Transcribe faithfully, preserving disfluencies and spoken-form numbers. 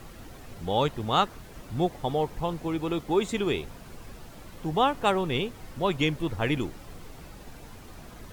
মই তোমাক মোক সমৰ্থন কৰিবলৈ কৈছিলোৱেই। তোমাৰ কাৰণেই মই গে'মটোত হাৰিলোঁ।